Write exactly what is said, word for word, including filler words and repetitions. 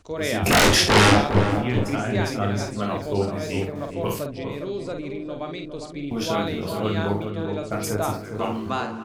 Corea, i cristiani possono essere una forza generosa di rinnovamento spirituale in ogni ambito della società.